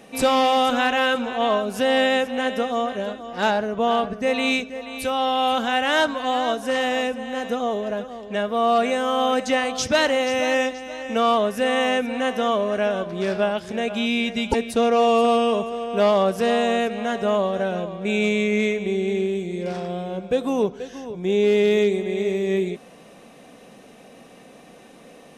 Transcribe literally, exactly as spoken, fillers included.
تا حرم عازب ندارم، ارباب دلی تا حرم عازب ندارم، نوای حاج اکبر نازم ندارم، یه وقت نگی دیگه تو رو لازم ندارم، می میرم بگو می می